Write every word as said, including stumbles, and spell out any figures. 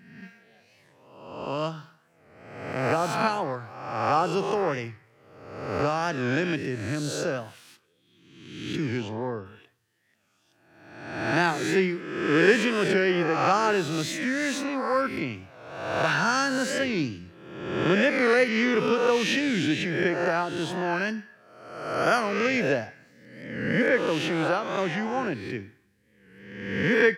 God's power, God's authority, God limited himself to his word. Now, see, religion will tell you that God is mysteriously working behind the scene, manipulating you to put those shoes that you picked out this morning. I don't believe that. You picked those shoes out because you wanted to. You picked